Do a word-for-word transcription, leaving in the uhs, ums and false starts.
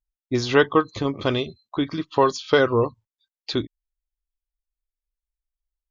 His record company quickly forced Ferro to